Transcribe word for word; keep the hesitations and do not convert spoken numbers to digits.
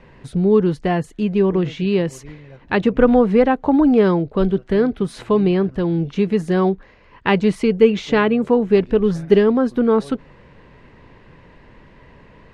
os muros das ideologias, a de promover a comunhão quando tantos fomentam divisão, a de se deixar envolver pelos dramas do nosso